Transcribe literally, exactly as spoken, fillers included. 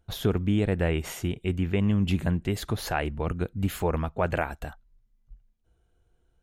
assorbire da essi e divenne un gigantesco cyborg di forma quadrata.